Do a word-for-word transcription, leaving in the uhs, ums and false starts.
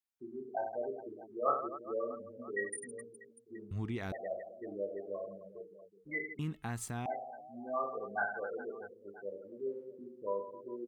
یک اثر بسیار بسیار مهم به اسم جمهوری ادب که یاد باقی مونده. این اثر نیاز به مسائل اقتصادی رو توی چارچوب